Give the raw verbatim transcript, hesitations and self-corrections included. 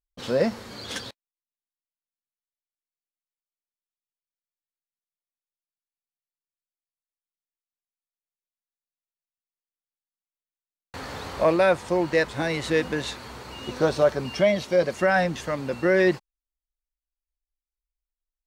See? I love full depth honey supers because I can transfer the frames from the brood